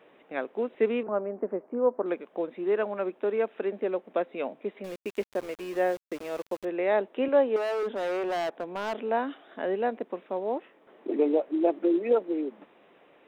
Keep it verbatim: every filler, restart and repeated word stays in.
En Alcud se vive un ambiente festivo por lo que consideran una victoria frente a la ocupación. ¿Qué significa esta medida, señor Cofreleal? ¿Qué lo ha llevado a Israel a tomarla? Adelante, por favor. Mira, la, las medidas de,